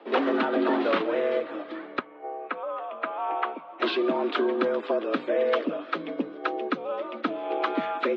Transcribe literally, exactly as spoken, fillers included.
Different island on the wake up. And she know I'm too real for the fake love.